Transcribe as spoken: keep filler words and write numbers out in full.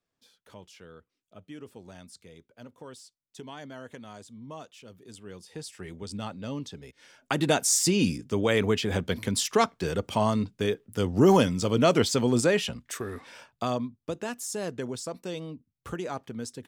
culture, a beautiful landscape. And of course, to my American eyes, much of Israel's history was not known to me. I did not see the way in which it had been constructed upon the, the ruins of another civilization. True. Um, but that said, there was something pretty optimistic